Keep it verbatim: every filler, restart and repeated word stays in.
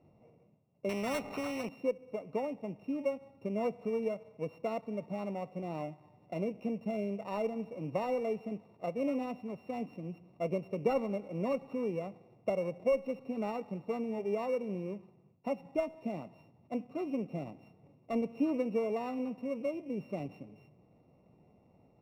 A North Korean ship going from Cuba to North Korea was stopped in the Panama Canal, and it contained items in violation of international sanctions against the government in North Korea that a report just came out confirming what we already knew, has death camps and prison camps, and the Cubans are allowing them to evade these sanctions.